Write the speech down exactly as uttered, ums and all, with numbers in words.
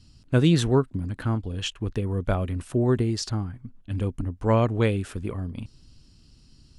Now these workmen accomplished what they were about in four days' time, and opened a broad way for the army.